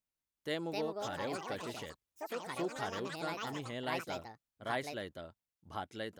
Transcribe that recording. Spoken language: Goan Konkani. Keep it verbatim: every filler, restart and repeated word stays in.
तें मुगो खाऱ्या उदकाचें शेत. सो खाऱ्या उदकांत आमी हें लायता, रायस लायता, भात लायता